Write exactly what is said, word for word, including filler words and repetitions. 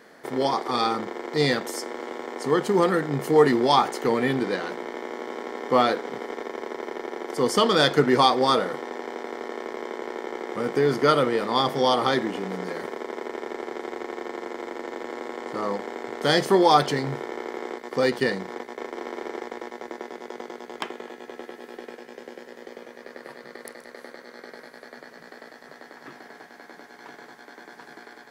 watt, um, amps. So we're two hundred forty watts going into that. But, so some of that could be hot water. But there's got to be an awful lot of hydrogen in there. So, thanks for watching. Clay King.